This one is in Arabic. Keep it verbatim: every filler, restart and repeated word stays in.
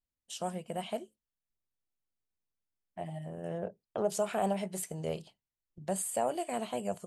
شهر كده حلو. آه انا بصراحه انا بحب اسكندريه. بس اقول لك على حاجه،